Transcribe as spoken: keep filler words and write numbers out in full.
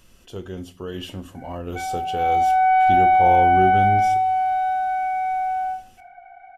took inspiration from artists such as Peter Paul Rubens